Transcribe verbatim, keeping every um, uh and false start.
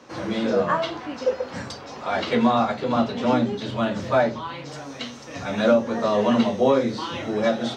I mean, uh, I came out. I came out the joint, just wanted to fight. I met up with uh, one of my boys who happens